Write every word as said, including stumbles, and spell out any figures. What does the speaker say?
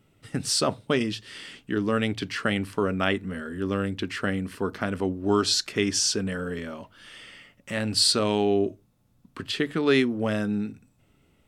In some ways, you're learning to train for a nightmare. You're learning to train for kind of a worst case scenario. And so particularly when